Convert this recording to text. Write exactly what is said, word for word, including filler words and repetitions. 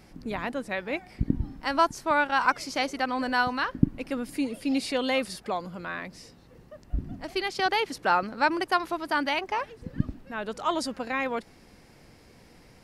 Ja, dat heb ik. En wat voor uh, acties heeft u dan ondernomen? Ik heb een fi- financieel levensplan gemaakt. Een financieel levensplan? Waar moet ik dan bijvoorbeeld aan denken? Nou, dat alles op een rij wordt.